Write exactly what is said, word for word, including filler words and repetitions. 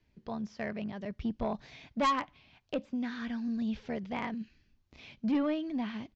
and serving other people, that it's not only for them. Doing that